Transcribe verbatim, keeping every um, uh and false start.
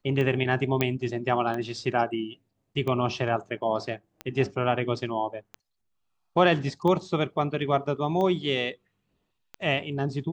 in determinati momenti sentiamo la necessità di, di conoscere altre cose e di esplorare cose nuove. Ora il discorso per quanto riguarda tua moglie è innanzitutto